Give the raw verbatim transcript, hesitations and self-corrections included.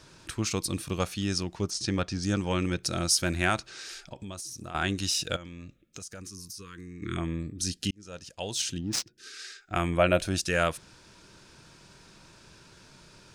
Natursturz und Fotografie so kurz thematisieren wollen mit äh, Sven Herd, ob man da eigentlich ähm, das Ganze sozusagen ähm, sich gegenseitig ausschließt, ähm, weil natürlich der